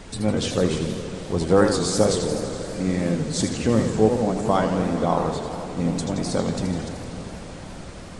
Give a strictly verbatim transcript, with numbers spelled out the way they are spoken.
His administration was very successful in securing four point five million dollars in twenty seventeen.